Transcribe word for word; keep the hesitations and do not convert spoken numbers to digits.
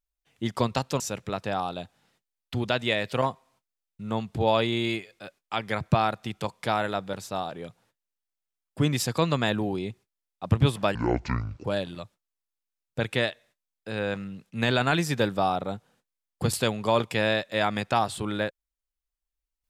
il contatto serplateale. Tu da dietro non puoi eh, aggrapparti, toccare l'avversario. Quindi secondo me lui ha proprio sbagliato in quello. Perché ehm, nell'analisi del V A R questo è un gol che è a metà sulle...